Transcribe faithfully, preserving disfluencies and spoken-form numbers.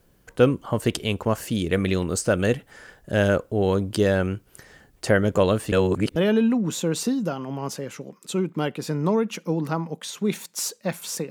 Han fikk en komma fire millioner stemmer, och Terry McAuliffe. När det gäller loser-sidan, om man säger så, så utmärker sig Norwich, Oldham och Swifts F C.